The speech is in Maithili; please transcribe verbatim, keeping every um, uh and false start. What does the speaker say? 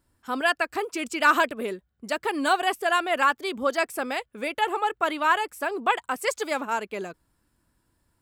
हमरा तखन चिड़चिड़ाहट भेल जखन नव रेस्तरांमे रात्रिभोजक समय वेटर हमर परिवारक सङ्ग बड्ड अशिष्ट व्यवहार कयलक।